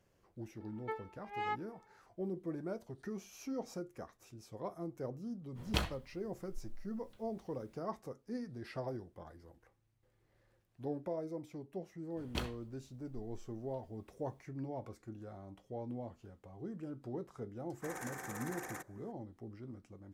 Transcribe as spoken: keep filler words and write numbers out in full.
ou sur une autre carte d'ailleurs, on ne peut les mettre que sur cette carte. Il sera interdit de dispatcher en fait ces cubes entre la carte et des chariots par exemple. Donc par exemple si au tour suivant il me décidait de recevoir trois cubes noirs parce qu'il y a un trois noir qui est apparu, eh bien il pourrait très bien en fait mettre une autre couleur, on n'est pas obligé de mettre la même